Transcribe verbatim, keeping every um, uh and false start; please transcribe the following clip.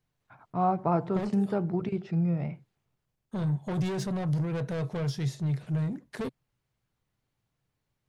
아, 맞아. 어, 진짜 물이 중요해. 어, 어디에서나 물을 갖다가 구할 수 있으니까는 그